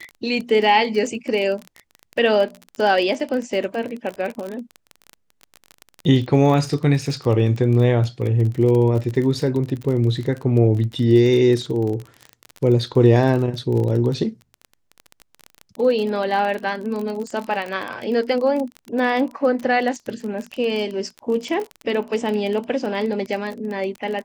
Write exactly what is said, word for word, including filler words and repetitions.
Literal, yo sí creo. Pero todavía se conserva Ricardo Arjona. ¿Y cómo vas tú con estas corrientes nuevas? Por ejemplo, ¿a ti te gusta algún tipo de música como B T S o, o las coreanas o algo así? Uy, no, la verdad no me gusta para nada. Y no tengo en- nada en contra de las personas que lo escuchan, pero pues a mí en lo personal no me llama nadita la